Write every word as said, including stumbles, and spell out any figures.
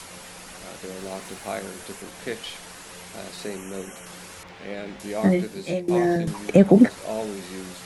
Uh, they're an octave higher, different pitch, uh, same note. And the octave is often, almost always used